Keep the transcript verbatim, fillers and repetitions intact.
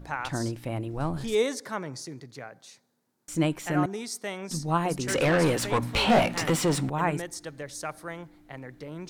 pass. Attorney Fannie Willis. He is coming soon to judge. Snakes and, and on these things, why these areas were picked. This is why. In the midst of their suffering and their danger.